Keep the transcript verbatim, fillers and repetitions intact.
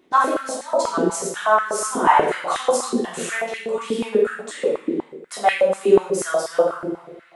Nothing as want as power aside, constant and friendly good humour could do to make them feel themselves welcome.